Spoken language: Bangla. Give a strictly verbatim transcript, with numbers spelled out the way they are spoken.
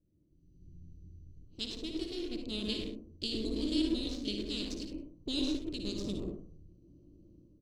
হাসপাতালের রেকর্ডে এই মহিলার বয়স লেখা আছে পঁয়ষট্টি বছর।